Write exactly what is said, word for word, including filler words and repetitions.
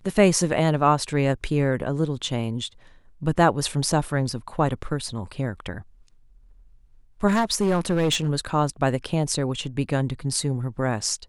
The face of Anne of Austria appeared a little changed, but that was from sufferings of quite a personal character. Perhaps the alteration was caused by the cancer which had begun to consume her breast.